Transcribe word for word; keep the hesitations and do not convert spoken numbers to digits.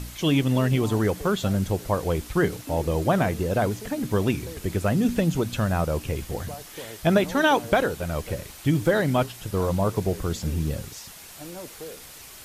actually even learn he was a real person until partway through, although when I did, I was kind of relieved because I knew things would turn out okay for him. And they turn out better than okay, due very much to the remarkable person he is.